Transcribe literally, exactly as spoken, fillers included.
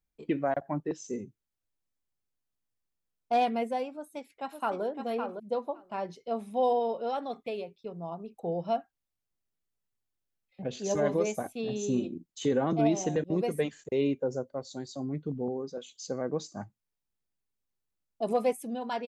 que vai acontecer. É, mas aí você fica você falando, fica aí falando, deu vontade. Eu vou, eu anotei aqui o nome, Corra. Acho que e você vai gostar. Se... Assim, tirando é, isso, ele é muito bem se... feito, as atuações são muito boas, acho que você vai gostar. Eu vou ver se o meu marido